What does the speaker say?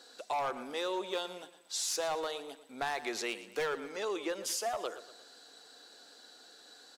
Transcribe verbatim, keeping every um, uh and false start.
our million-selling magazine. They're million seller.